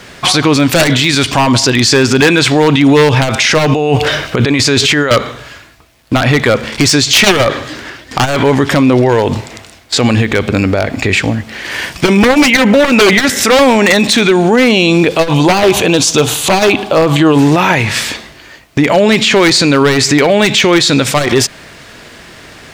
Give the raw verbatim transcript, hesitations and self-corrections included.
obstacles. In fact, Jesus promised it. He says that in this world you will have trouble, but then he says, cheer up. Not hiccup. He says, cheer up. I have overcome the world. Someone hiccuped in the back, in case you're wondering. The moment you're born, though, you're thrown into the ring of life, and it's the fight of your life. The only choice in the race, the only choice in the fight is